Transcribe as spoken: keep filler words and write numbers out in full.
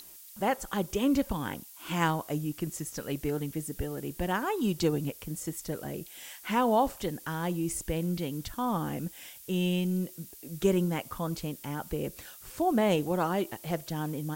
That's identifying how are you consistently building visibility, but are you doing it consistently? How often are you spending time in getting that content out there? For me, what I have done in my